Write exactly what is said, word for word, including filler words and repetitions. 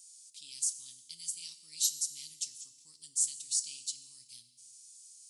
P S one and as the operations manager for Portland Center Stage in Oregon.